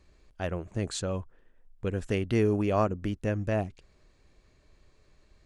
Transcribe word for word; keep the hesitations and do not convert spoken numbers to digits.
I don't think so, but if they do, we ought to beat them back.